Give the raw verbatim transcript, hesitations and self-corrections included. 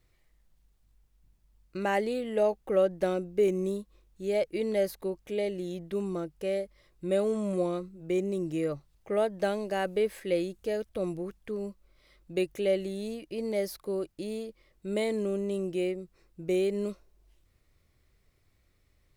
Mali leur cloth d'un béni yé UNESCO cleli iduma ke meumouan beningeo. Cloth d'un ga beflei ke tombutu be cleli UNESCO i menu ninge benu.